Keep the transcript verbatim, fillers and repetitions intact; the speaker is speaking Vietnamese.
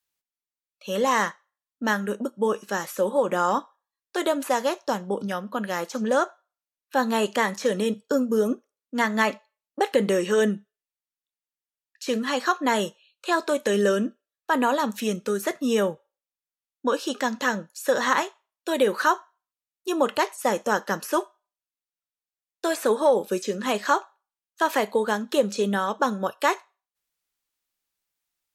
Thế là, mang nỗi bực bội và xấu hổ đó, tôi đâm ra ghét toàn bộ nhóm con gái trong lớp, và ngày càng trở nên ương bướng, ngang ngạnh, bất cần đời hơn. Trứng hay khóc này theo tôi tới lớn, và nó làm phiền tôi rất nhiều. Mỗi khi căng thẳng, sợ hãi, tôi đều khóc, như một cách giải tỏa cảm xúc. Tôi xấu hổ với trứng hay khóc, và phải cố gắng kiềm chế nó bằng mọi cách.